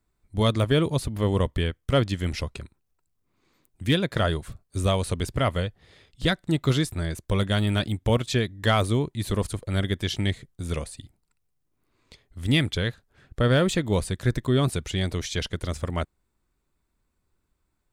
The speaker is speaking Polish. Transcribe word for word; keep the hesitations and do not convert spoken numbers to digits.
była dla wielu osób w Europie prawdziwym szokiem. Wiele krajów zdało sobie sprawę, jak niekorzystne jest poleganie na imporcie gazu i surowców energetycznych z Rosji. W Niemczech pojawiały się głosy krytykujące przyjętą ścieżkę transformacji.